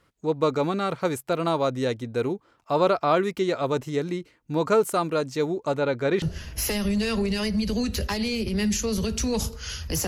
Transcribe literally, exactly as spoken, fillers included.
ಒಬ್ಬ ಗಮನಾರ್ಹ ವಿಸ್ತರಣಾವಾದಿಯಾಗಿದ್ದರು, ಅವರ ಆಳ್ವಿಕೆಯ ಅವಧಿಯಲ್ಲಿ ಮೊಘಲ್ ಸಾಮ್ರಾಜ್ಯವು ಅದರ ಗರಿಷ್ಠ